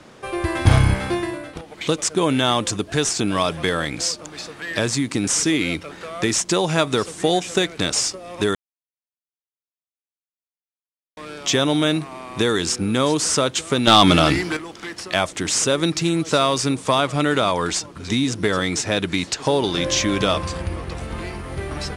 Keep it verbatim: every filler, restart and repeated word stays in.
Let's go now to the piston rod bearings. As you can see, they still have their full thickness. There Gentlemen, there is no such phenomenon. After seventeen thousand five hundred hours, these bearings had to be totally chewed up.